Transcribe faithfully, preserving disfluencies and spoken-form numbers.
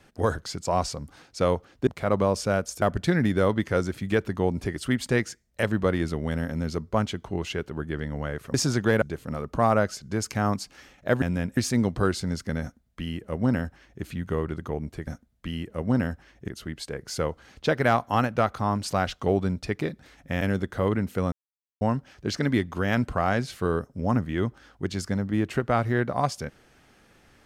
works. It's awesome. So the kettlebell sets, the opportunity though, because if you get the golden ticket sweepstakes, everybody is a winner, and there's a bunch of cool shit that we're giving away from. This is a great different other products, discounts, every, and then every single person is going to be a winner if you go to the golden ticket, be a winner, it's sweepstakes. So check it out, onnit.com slash golden ticket, and enter the code and fill in the form. There's going to be a grand prize for one of you, which is going to be a trip out here to Austin.